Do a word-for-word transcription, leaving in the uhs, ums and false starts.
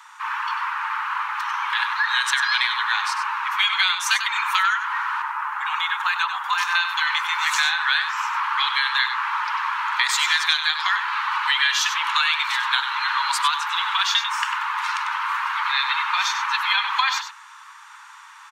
That's everybody on the grass. If we haven't gotten second and third, we don't need to play double play that or anything like that, right? We're all good there. Okay, so you guys got that part where you guys should be playing in your, not in your normal spots. Any questions? Anyone have any questions? If you have a question.